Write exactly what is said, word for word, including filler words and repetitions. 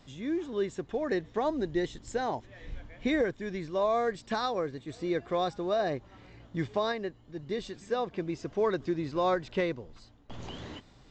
It's usually supported from the dish itself. Here, through these large towers that you see across the way, you find that the dish itself can be supported through these large cables.